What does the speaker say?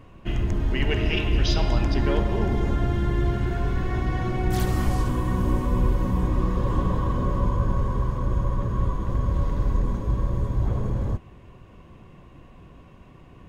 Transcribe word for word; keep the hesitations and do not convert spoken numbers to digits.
We would hate for someone to go, ooh.